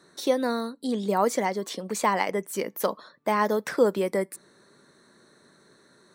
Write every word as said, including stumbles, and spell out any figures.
天呢一聊起来就停不下来的节奏，大家都特别的